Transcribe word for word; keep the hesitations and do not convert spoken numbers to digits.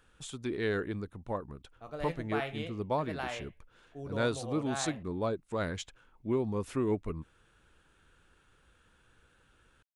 of the air in the compartment, pumping it into the body of the ship, and as the little signal light flashed, Wilma threw open